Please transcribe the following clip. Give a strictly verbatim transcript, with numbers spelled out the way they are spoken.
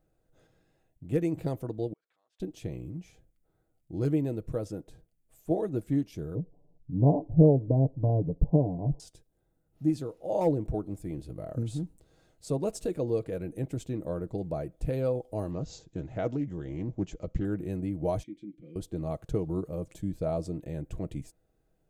Getting comfortable with constant change, living in the present for the future, not held back by the past. These are all important themes of ours. Mm-hmm. So let's take a look at an interesting article by Teo Armas and Hadley Green, which appeared in the Washington Post in October of two thousand twenty.